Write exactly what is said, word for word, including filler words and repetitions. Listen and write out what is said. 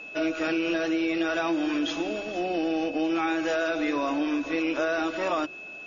أولئك الذين لهم سوء العذاب وهم في الآخرة